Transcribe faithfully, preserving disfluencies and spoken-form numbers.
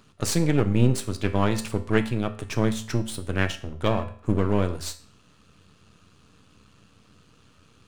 A singular means was devised for breaking up the choice troops of the National Guard, who were royalists.